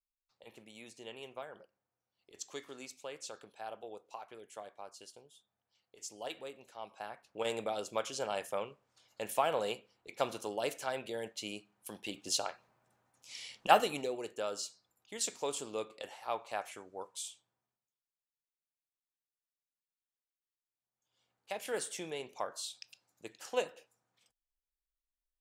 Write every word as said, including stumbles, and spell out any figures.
and can be used in any environment. Its quick release plates are compatible with popular tripod systems. It's lightweight and compact, weighing about as much as an iPhone. And finally, it comes with a lifetime guarantee from Peak Design. Now that you know what it does, here's a closer look at how Capture works. Capture has two main parts. The clip